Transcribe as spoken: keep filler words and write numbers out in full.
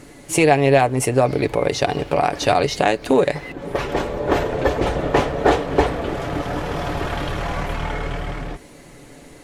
Licencirani radnici dobili povećanje plaća, ali šta je tu je?